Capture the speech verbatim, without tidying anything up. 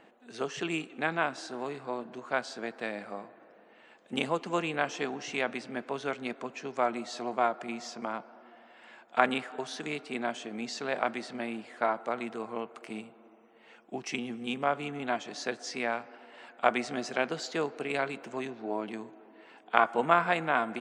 zošli na nás svojho Ducha Svätého. Nech otvorí naše uši, aby sme pozorne počúvali slová písma a nech osvieti naše mysle, aby sme ich chápali do hĺbky. Učiň vnímavými naše srdcia, aby sme s radosťou prijali Tvoju vôľu a pomáhaj nám